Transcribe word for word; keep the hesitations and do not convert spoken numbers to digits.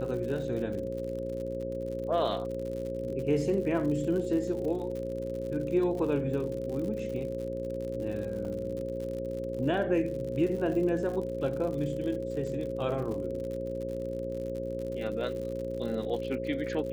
da güzel söylemiyor. Aa. E kesinlikle yani Müslüm'ün sesi o Türkiye'ye o kadar güzel uymuş ki e, nerede birinden dinlese mutlaka Müslüm'ün sesini arar oluyor. Ya ben o türküyü birçok